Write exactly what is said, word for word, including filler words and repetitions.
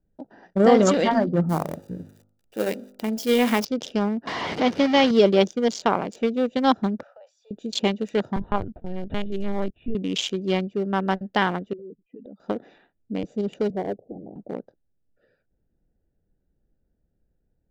不用但就留下来就好了。嗯对，但其实还是挺但现在也联系的少了，其实就真的很可惜。之前就是很好的朋友，但是因为距离时间就慢慢淡了，就觉得很每次说起来挺难过的。